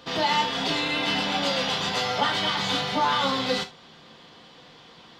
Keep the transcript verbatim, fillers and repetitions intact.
that I'm not surprised.